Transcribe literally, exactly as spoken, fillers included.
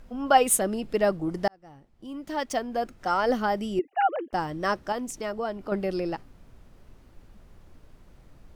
ಮುಂಬೈ ಸಮೀಪಿರ ಗುಡ್ದಾಗ ಇಂಥಾ ಚಂದದ್ ಕಾಲ್ ಹಾದಿ ಇರ್ತಾವಂತ ನಾ ಕನ್ಸ್‌ನ್ಯಾಗೂ ಅನ್ಕೊಂಡಿರ್ಲಿಲ್ಲ.